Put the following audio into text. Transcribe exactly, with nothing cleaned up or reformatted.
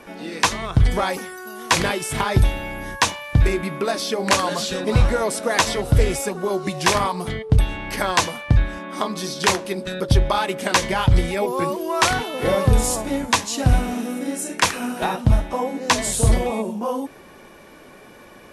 Right, nice height. Baby, bless your mama. Any girl scratch your face, it will be drama. Comma, I'm just joking, but your body kinda got me open. Girl, you're spiritual, physical, got my own soul.